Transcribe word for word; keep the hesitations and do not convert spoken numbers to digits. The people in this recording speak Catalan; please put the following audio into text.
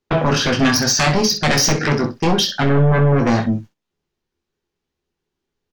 recursos necessaris per a ser productius en un món modern.